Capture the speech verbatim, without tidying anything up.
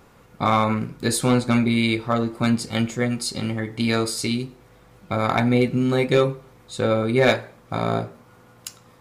Um, this one's going to be Harley Quinn's entrance in her D L C uh, I made in Lego. So yeah, uh,